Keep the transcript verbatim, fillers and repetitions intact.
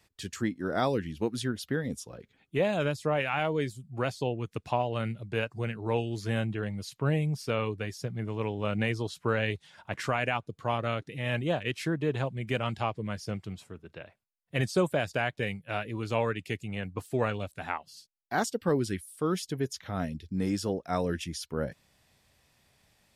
to treat your allergies. What was your experience like? Yeah, that's right. I always wrestle with the pollen a bit when it rolls in during the spring. So they sent me the little uh, nasal spray. I tried out the product, and yeah, it sure did help me get on top of my symptoms for the day. And it's so fast acting, uh, it was already kicking in before I left the house. Astepro is a first of its kind nasal allergy spray.